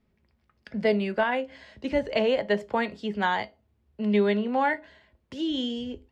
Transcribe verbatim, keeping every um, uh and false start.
the new guy, because A, at this point, he's not new anymore. B,